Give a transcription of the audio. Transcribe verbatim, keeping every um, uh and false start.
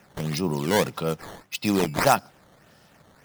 în jurul lor, că știu exact